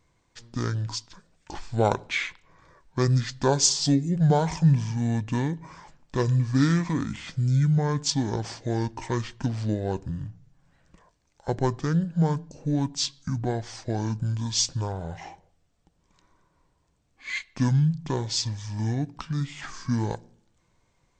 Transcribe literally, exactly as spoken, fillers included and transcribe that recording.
denkst, Quatsch, wenn ich das so machen würde, dann wäre ich niemals so erfolgreich geworden. Aber denk mal kurz über Folgendes nach. Stimmt das wirklich für